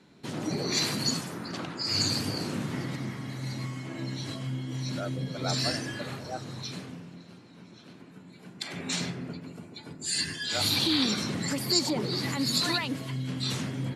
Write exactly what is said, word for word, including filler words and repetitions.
Satu kelapa yang terlihat. Speed, precision, and strength.